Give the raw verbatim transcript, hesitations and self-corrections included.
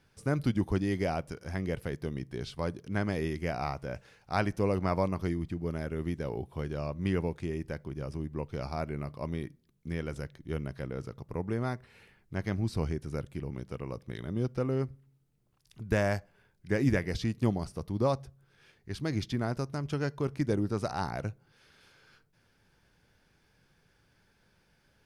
Azt nem tudjuk, hogy ége át hengerfejtömítés, vagy nem-e ége át-e. Állítólag már vannak a YouTube-on erről videók, hogy a Milwaukee-eitek, ugye az új blokkja a Hardynak, aminél ezek jönnek elő ezek a problémák. Nekem huszonhétezer kilométer alatt még nem jött elő, de, de idegesít, nyomaszt a tudat, és meg is csináltatnám, csak ekkor kiderült az ár.